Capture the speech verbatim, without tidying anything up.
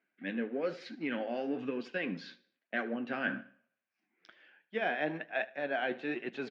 And there was, you know, all of those things at one time. Yeah, and and I just, it just